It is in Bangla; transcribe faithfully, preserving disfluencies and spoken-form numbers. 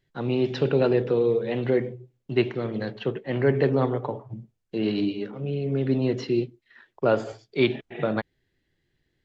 আমি ছোটকালে তো অ্যান্ড্রয়েড দেখলামই না, ছোট অ্যান্ড্রয়েড দেখলাম আমরা কখন, এই আমি মেবি নিয়েছি ক্লাস এইট বা নাইন।